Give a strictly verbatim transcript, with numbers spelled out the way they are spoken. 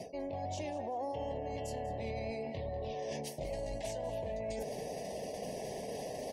What you want me to be, feeling so